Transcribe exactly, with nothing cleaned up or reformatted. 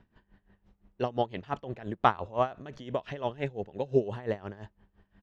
เรามองเห็นภาพตรงกันหรือเปล่าเพราะว่าเมื่อกี้บอกให้ร้องให้โฮผมก็โฮให้แล้วนะ